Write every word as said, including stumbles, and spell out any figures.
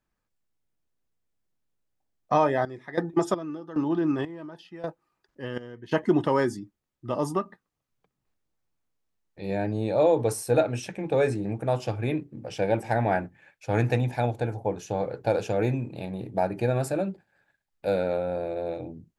آه، يعني الحاجات دي مثلًا نقدر نقول إن هي ماشية آآ بشكل متوازي، ده قصدك؟ يعني اه بس لا مش شكل متوازي، يعني ممكن اقعد شهرين ابقى شغال في حاجه معينه، شهرين تانيين في حاجه مختلفه خالص، شهر... تل- شهرين يعني بعد كده مثلا آه